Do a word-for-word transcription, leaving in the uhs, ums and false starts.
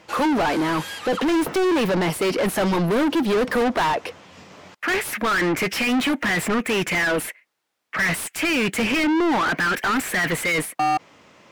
call right now, but please do leave a message and someone will give you a call back. Press one to change your personal details. Press two to hear more about our services.